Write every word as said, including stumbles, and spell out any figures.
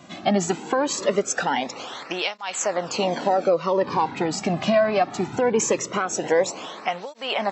and is the first of its kind. The M I seventeen cargo helicopters can carry up to thirty-six passengers and will be an